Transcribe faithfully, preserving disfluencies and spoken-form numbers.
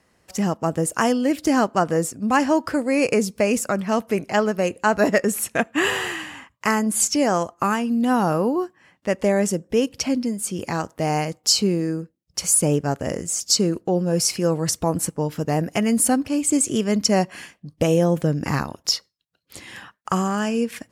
to help others. I live to help others. My whole career is based on helping elevate others. And still, I know that there is a big tendency out there to to save others, to almost feel responsible for them, and in some cases even to bail them out. I've